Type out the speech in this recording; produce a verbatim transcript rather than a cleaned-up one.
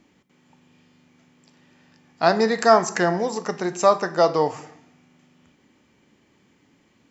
американская музыка тридцатых годов